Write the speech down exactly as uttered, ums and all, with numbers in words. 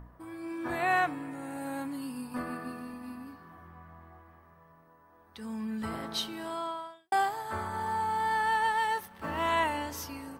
Remember me. Don't let your life pass you